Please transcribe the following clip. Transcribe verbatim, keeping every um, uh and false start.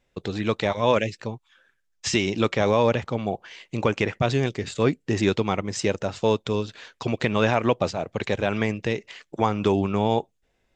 fotos y lo que hago ahora es como, sí, lo que hago ahora es como en cualquier espacio en el que estoy, decido tomarme ciertas fotos, como que no dejarlo pasar, porque realmente cuando uno